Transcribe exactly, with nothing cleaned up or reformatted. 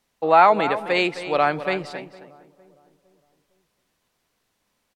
Allow me to face what I'm facing.